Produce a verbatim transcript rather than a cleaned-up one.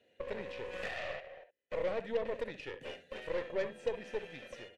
Amatrice. Radio Amatrice. Frequenza di servizio.